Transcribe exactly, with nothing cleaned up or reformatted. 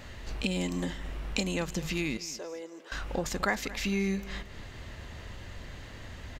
in any of the views. So in orthographic view,